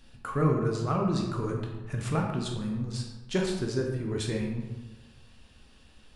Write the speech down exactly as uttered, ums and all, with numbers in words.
crowed as loud as he could, and flapped his wings, just as if he were saying,